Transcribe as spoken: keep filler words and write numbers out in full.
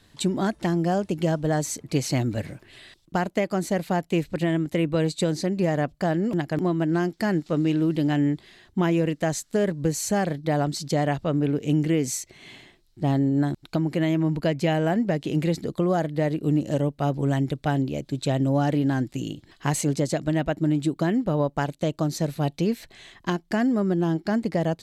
Jumat tanggal tiga belas Desember. Partai Konservatif Perdana Menteri Boris Johnson diharapkan akan memenangkan pemilu dengan mayoritas terbesar dalam sejarah pemilu Inggris. Dan kemungkinannya membuka jalan bagi Inggris untuk keluar dari Uni Eropa bulan depan, yaitu Januari nanti. Hasil jajak pendapat menunjukkan bahwa Partai Konservatif akan memenangkan tiga ratus